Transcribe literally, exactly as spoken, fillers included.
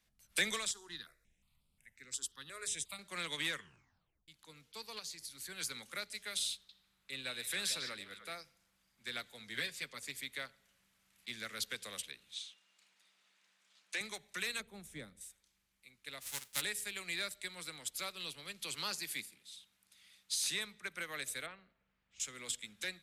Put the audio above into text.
Tengo la seguridad de que los españoles están con el gobierno y con todas las instituciones democráticas en la defensa de la libertad, de la convivencia pacífica y del respeto a las leyes. Tengo plena confianza en que la fortaleza y la unidad que hemos demostrado en los momentos más difíciles siempre prevalecerán sobre los que intentan